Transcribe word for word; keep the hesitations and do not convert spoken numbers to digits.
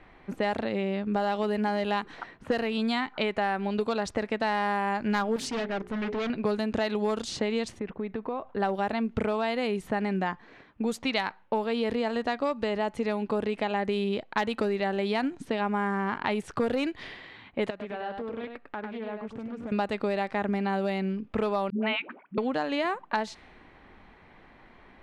zehar e, badago dena dela zer egina eta munduko lasterketa nagusiak hartzen dituen Golden Trail World Series zirkuituko laugarren proba ere izanen da. Guztira, hogei herrialdetako bederatziehun korrikalari ariko dira leian, Zegama aizkorrin, eta tiradatu horrek argi erakusten du zenbateko erakarmena duen proba honek. Eguraldia,